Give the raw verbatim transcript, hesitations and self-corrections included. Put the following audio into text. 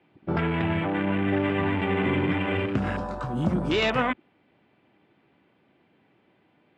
You give 'em